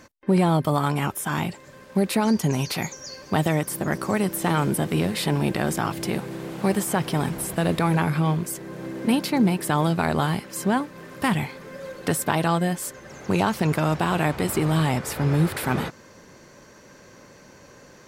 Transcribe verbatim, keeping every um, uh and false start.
We all belong outside. We're drawn to nature, whether it's the recorded sounds of the ocean we doze off to, or the succulents that adorn our homes. Nature makes all of our lives, well, better. Despite all this, we often go about our busy lives removed from it.